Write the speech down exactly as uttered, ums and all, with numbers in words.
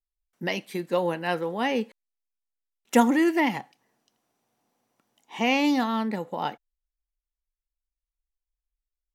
make you go another way. Don't do that. Hang on to what